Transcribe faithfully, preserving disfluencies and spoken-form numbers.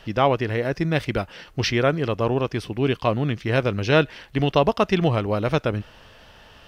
في دعوة الهيئات الناخبة، مشيرا إلى ضرورة صدور قانون في هذا المجال لمطابقة المهل، ولفت من